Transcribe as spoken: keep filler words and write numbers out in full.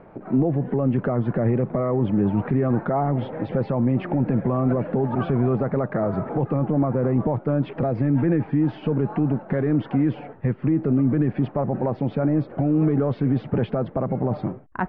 um novo plano de cargos e carreira para os mesmos, criando cargos, especialmente contemplando a todos os servidores daquela casa. Portanto, uma matéria importante, trazendo benefícios, sobretudo queremos que isso reflita no benefício para a população cearense, com um melhor serviço prestado para a população.